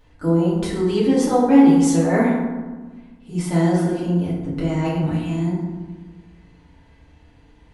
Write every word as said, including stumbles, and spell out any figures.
Going to leave us already, sir? He says, looking at the bag in my hand.